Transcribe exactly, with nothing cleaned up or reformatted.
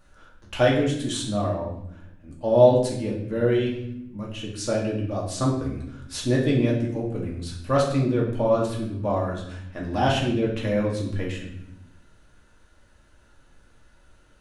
Tigers to snarl, and all to get very much excited about something, sniffing at the openings, thrusting their paws through the bars, and lashing their tails impatient.